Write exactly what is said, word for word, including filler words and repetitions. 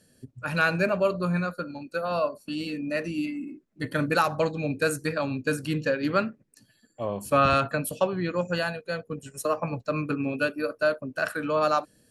احنا عندنا برضو هنا في المنطقة في نادي كان بيلعب برضو ممتاز به او ممتاز جيم تقريبا. اه. فكان صحابي بيروحوا يعني، وكان كنتش بصراحة مهتم بالموضوع دي وقتها، كنت اخري اللي هو العب